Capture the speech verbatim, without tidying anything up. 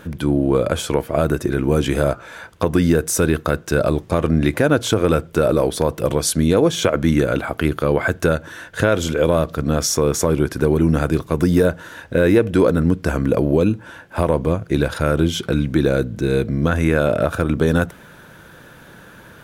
يبدو أشرف عادت إلى الواجهة قضية سرقة القرن اللي كانت شغلت الأوساط الرسمية والشعبية الحقيقة، وحتى خارج العراق الناس صاروا يتداولون هذه القضية. يبدو أن المتهم الأول هرب إلى خارج البلاد. ما هي آخر البيانات؟